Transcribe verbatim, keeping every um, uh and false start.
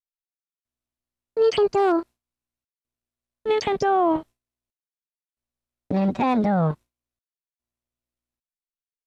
Nintendo. Nintendo. Nintendo.